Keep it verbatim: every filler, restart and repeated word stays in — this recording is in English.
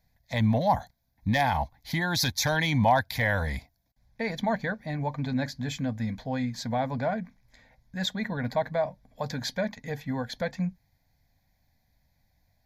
and more. Now, here's attorney Mark Carey. Hey, it's Mark here, and welcome to the next edition of the Employee Survival Guide. This week we're going to talk about what to expect if you're expecting